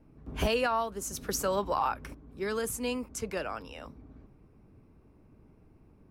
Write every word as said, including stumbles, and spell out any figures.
Hey y'all, this is Priscilla Block. You're listening to Good On You.